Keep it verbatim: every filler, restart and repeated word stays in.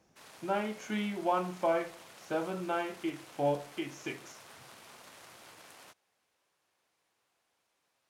nine three one five seven nine eight four eight six.